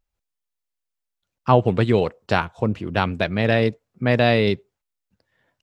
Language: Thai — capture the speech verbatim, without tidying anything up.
เอาผลประโยชน์จากคนผิวดำแต่ไม่ได้ไม่ได้